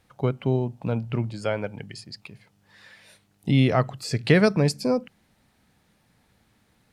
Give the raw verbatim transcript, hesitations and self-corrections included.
което нали, друг дизайнер не би се изкефил. И ако ти се кефят наистина,